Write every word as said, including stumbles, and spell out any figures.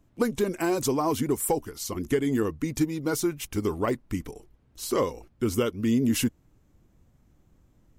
LinkedIn Ads allows you to focus on getting your B two B message to the right people. So, does that mean you should...